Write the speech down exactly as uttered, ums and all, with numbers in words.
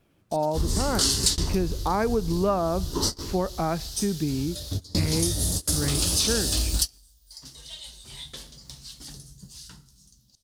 all the time, because I would love for us to be a great church.